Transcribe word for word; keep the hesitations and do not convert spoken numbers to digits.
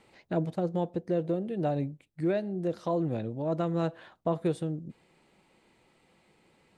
Ya bu tarz muhabbetler döndüğünde hani güven de kalmıyor. Yani bu adamlar bakıyorsun